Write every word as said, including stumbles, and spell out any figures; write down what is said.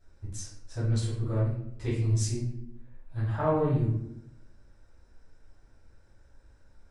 "It's," said Mister Peggotty, taking a seat. "And how are you?"